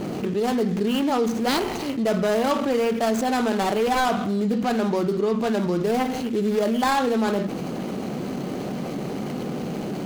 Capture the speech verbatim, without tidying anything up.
இல்லையா அந்த கிரீன் ஹவுஸ்ல இந்த பயோ பிரெடேட்டர்ஸை நம்ம நிறைய இது பண்ணும்போது க்ரோ பண்ணும்போது இது எல்லா விதமான